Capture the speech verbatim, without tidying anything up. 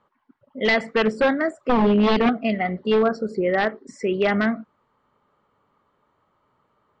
Las personas que vivieron en la antigua sociedad se llaman